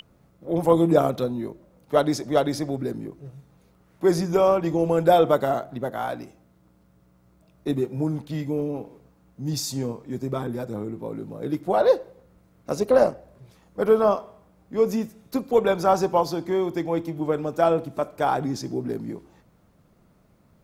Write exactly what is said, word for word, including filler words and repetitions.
On faut bien entendre yo. Pour adresser pour adresser problème yo. Président, il a un mandat, il pas pas aller. Eh bien, moun qui ont mission, il était balayé à travers le Parlement. Il pour aller. Ça c'est clair. Maintenant, il dit tout problème ça c'est parce que vous avez une équipe gouvernementale qui pas de cas adresser ces problèmes yo.